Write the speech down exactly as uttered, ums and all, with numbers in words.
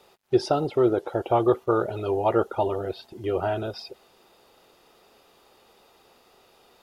His sons were the cartographer and the watercolorist Johannes.